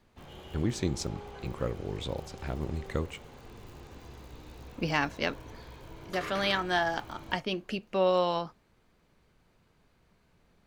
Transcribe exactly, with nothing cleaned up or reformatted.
And we've seen some incredible results, haven't we, Coach? We have, yep. Definitely on the, I think people